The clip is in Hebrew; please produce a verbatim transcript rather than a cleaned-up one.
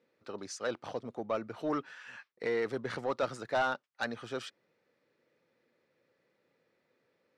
יותר בישראל, פחות מקובל בחול, ובחברות ההחזקה אני חושב ש...